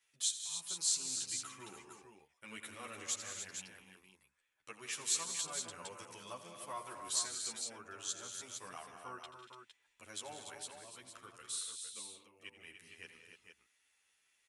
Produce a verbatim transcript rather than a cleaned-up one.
often seem to be cruel, and we cannot understand their meaning. But we shall sometime know that the loving Father who sent them orders nothing for our hurt, but has always a loving purpose, though it may be hidden.